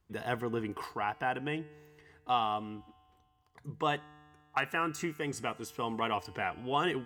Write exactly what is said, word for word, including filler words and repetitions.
the ever-living crap out of me. Um, but I found two things about this film right off the bat. One, it